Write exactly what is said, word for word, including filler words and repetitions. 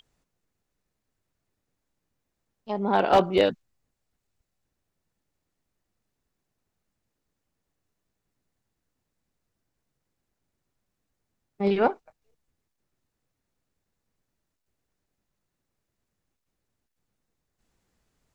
يا نهار ابيض. ايوه.